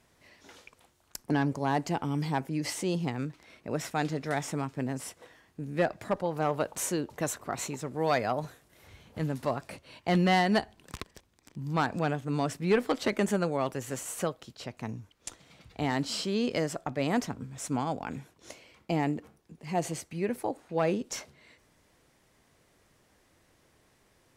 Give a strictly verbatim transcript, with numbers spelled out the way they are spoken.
And I'm glad to um, have you see him. It was fun to dress him up in his ve purple velvet suit, because, of course, he's a royal in the book. And then my, one of the most beautiful chickens in the world is this Silky chicken. And she is a bantam, a small one, and has this beautiful white